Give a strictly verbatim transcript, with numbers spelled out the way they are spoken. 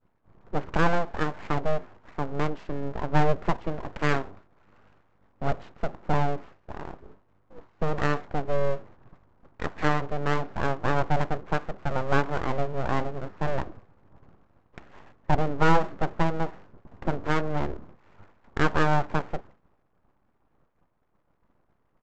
The scholars of hadith have mentioned a very touching account which took place um, soon after the apparent demise of our beloved Prophet sallallahu alayhi wa sallam. It involves the famous companion of our Prophet